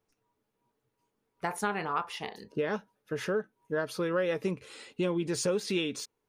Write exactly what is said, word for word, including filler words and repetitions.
that's not an option. Yeah, for sure. You're absolutely right. I think, you know, we dissociate